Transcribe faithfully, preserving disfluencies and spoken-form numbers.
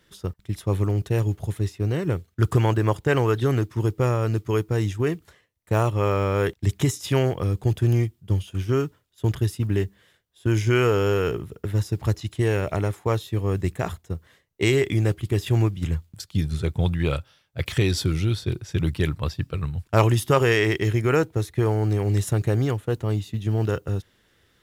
qu'ils soient volontaires ou professionnels. Le commun des mortels, on va dire, ne pourrait pas, ne pourrait pas y jouer, car euh, les questions euh, contenues dans ce jeu sont très ciblées. Ce jeu euh, va se pratiquer à la fois sur des cartes et une application mobile. Ce qui nous a conduit à, à créer ce jeu, c'est, c'est lequel principalement ? Alors l'histoire est, est rigolote parce qu'on est, on est cinq amis en fait, hein, issus du monde